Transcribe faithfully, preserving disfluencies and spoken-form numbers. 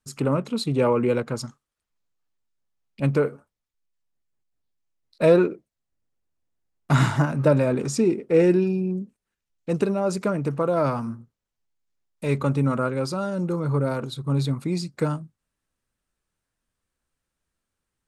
kilómetros y ya volví a la casa. Entonces, él, dale, dale, sí, él entrena básicamente para eh, continuar adelgazando, mejorar su condición física.